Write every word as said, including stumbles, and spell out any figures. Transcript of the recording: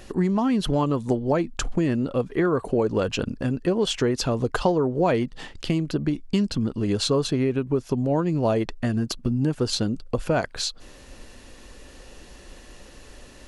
reminds one of the white twin of Iroquois legend and illustrates how the color white came to be intimately associated with the morning light and its beneficent effects.